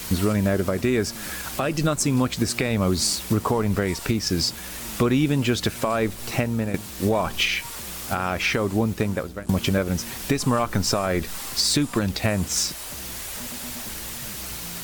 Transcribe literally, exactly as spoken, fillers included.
was running out of ideas. I did not see much of this game. I was recording various pieces, but even just a five, ten minute watch uh, showed one thing that was very much in evidence. This Moroccan side, super intense.